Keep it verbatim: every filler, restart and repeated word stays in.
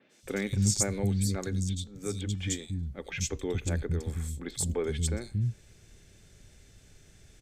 Страните с най-много сигнали за джи пи джи, ако ще пътуваш някъде в близко бъдеще.